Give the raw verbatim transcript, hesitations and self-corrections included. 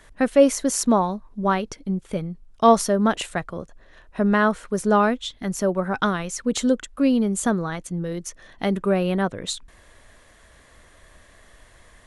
Her face was small, white and thin, also much freckled. Her mouth was large, and so were her eyes, which looked green in some lights and moods, and grey in others.